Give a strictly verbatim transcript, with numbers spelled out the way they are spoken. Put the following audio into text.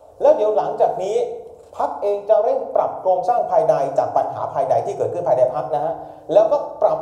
แล้วเดี๋ยวหลังจากนี้พรรคเองจะเร่งปรับโครงสร้างภายในจากปัญหาภายในที่เกิดขึ้นภายในพรรคนะฮะแล้วก็ปรับ